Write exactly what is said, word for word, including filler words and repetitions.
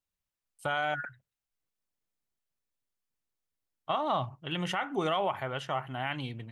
ف اه اللي مش عاجبه يروح يا باشا، احنا يعني